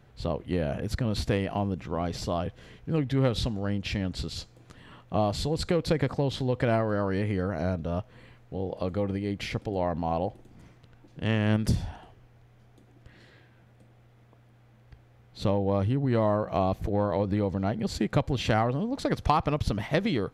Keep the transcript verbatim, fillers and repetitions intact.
So yeah, it's going to stay on the dry side. You know, we do have some rain chances. Uh, so let's go take a closer look at our area here, and uh, we'll uh, go to the H R R R model. And so uh, here we are uh, for oh, the overnight. You'll see a couple of showers, and it looks like it's popping up some heavier